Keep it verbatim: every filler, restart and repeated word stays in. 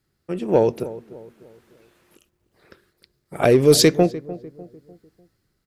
Estão de volta. Aí você con-